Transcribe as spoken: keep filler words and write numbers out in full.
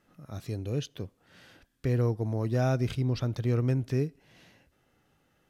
haciendo esto. Pero como ya dijimos anteriormente,